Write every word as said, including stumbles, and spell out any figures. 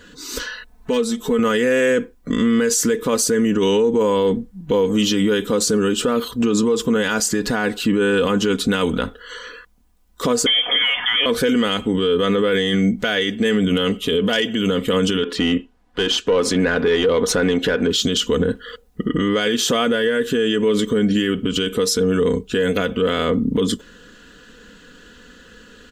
بازیکنای مثل کاسمیرو با با ویژگی‌های کاسمیرو هیچ وقت جزو بازیکنای اصلی ترکیب آنجلوتی نبودن. کاسمیرو خیلی محبوبه، بنابراین بعید نمیدونم که بعید میدونم که آنجلوتی بهش بازی نده یا مثلا نیمکت نشینش کنه، ولی شاید اگر که یه بازیکن دیگه بود به جای کاسمیرو که اینقدر بازیکن